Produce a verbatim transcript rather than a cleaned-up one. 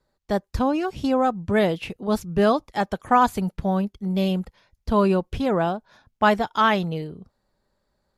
The Toyohira Bridge was built at the crossing point named Toyopira by the Ainu.